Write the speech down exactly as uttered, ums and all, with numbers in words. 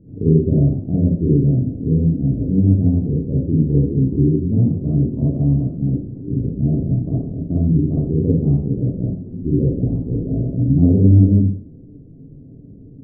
és a feleségem, én, meg az unokák, és így voltunk Grúzban, van egy hatalmas nagy merkenpart, meg familipart, és ott látok ezt a üres Jászlót, nagyon-nagyon